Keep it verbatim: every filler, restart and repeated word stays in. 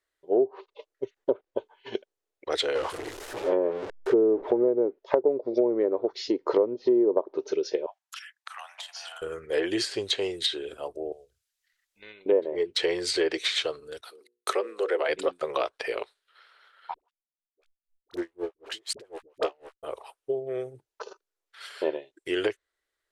오, 맞아요. 예, 그 보면은 팔공구공이면 혹시 그런지 음악도 들으세요? 그런지는 앨리스 인 체인지하고 음, 네네. 제인스 에딕션 약간 그런 노래 많이 들었던 것 같아요. 그리고 시스템 오브 다운하고 네네. 일렉